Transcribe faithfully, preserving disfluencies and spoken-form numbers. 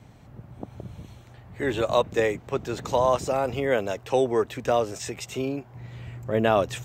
Here's an update. Put this cloth on here in October two thousand sixteen. Right now it's